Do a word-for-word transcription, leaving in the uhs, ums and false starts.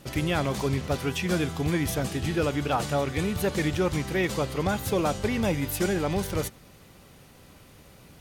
Pignano, con il patrocinio del comune di Sant'Egidio alla Vibrata, organizza per i giorni tre e quattro marzo la prima edizione della mostra